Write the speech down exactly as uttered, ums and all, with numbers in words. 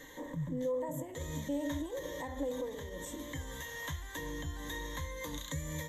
লোটাসের day cream apply করে নিয়েছি।